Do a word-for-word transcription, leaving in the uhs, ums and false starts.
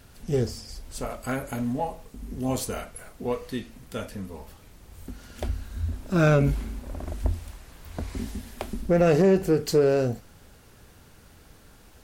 Yes. So, and, and what was that? What did that involve? Um, when I heard that uh,